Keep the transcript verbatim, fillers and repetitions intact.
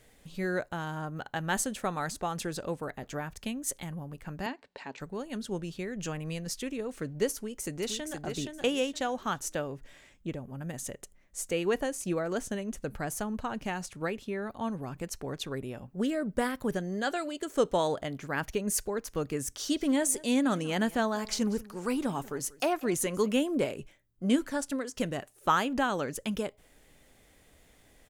Hear um, a message from our sponsors over at DraftKings, and when we come back, Patrick Williams will be here joining me in the studio for this week's edition, week's edition of the A H L Hot Stove. You don't want to miss it. Stay with us. You are listening to the Press Zone podcast right here on Rocket Sports Radio. We are back with another week of football, and DraftKings Sportsbook is keeping us in on the N F L action with great offers every single game day. New customers can bet five dollars and get